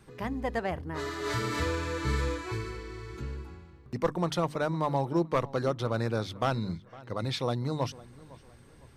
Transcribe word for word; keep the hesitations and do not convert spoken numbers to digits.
Cant de taverna. I per començar ho farem amb el grup Arpellots Havaneres Band, que va néixer l'any mil nou-cents